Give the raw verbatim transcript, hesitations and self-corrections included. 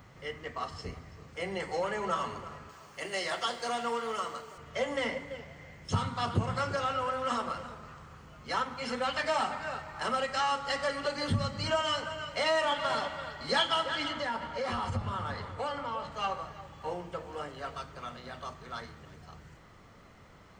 එන්නේ පස්සේ. එන්නේ ඕනේ වුණාම. එන්නේ යටත් කරන්න ඕනේ වුණාම. එන්නේ සම්පත් හොරකම් කරන්න ඕනේ වුණාම. යම් කිසි රටක ඇමරිකාවත් එක යුද කිව්සුවක් තියනවා නම් ඒ රට යටත් පිළිදයක් එහා සමානයි. ඕනම අවස්ථාවක ඔවුන්ට පුළුවන් යටත් කරන්න යටත් වෙලා ඉන්න නිසා.